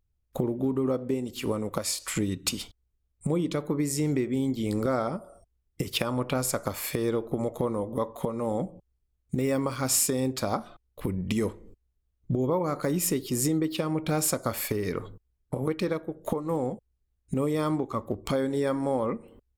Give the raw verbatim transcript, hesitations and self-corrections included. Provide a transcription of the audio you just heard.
ku luguudo lwa Ben Kiwanuka Street. Muyita ku bizimbe bingi nga ekya Mutaasa Kafeero ku mukono ogwa kkono ne Yamaha Center ku ddyo. Bw'oba waakayisa ekizimbe kya Mutaasa Kafeero owetera ku kkono n'oyambuka ku Pioneer Mall